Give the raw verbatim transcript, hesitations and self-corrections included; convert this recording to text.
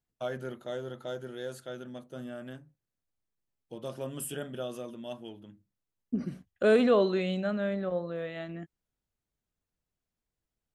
Kaydır kaydır kaydır Reels kaydırmaktan yani. Odaklanma sürem bile azaldı, mahvoldum. Öyle oluyor, inan öyle oluyor yani.